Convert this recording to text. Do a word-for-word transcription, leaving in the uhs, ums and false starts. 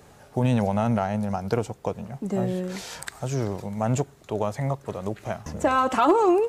본인이 원하는 라인을 만들어줬거든요. 네. 아주, 아주 만족도가 생각보다 높아요. 자, 다음